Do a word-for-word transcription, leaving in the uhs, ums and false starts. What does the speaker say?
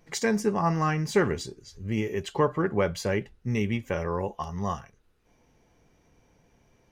extensive online services via its corporate website, Navy Federal Online.